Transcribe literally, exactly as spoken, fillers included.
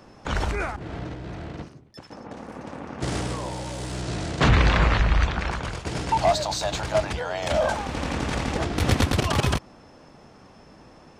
Hostile sentry gun in your A O.